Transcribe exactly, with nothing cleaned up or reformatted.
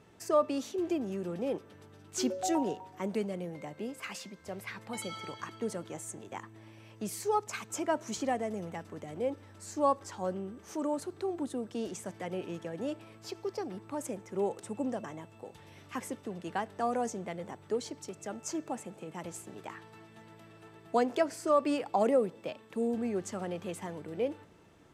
수업이 힘든 이유로는 집중이 안 된다는 응답이 사십이 점 사 퍼센트로 압도적이었습니다. 이 수업 자체가 부실하다는 응답보다는 수업 전, 후로 소통 부족이 있었다는 의견이 십구 점 이 퍼센트로 조금 더 많았고 학습 동기가 떨어진다는 답도 십칠 점 칠 퍼센트에 달했습니다. 원격 수업이 어려울 때 도움을 요청하는 대상으로는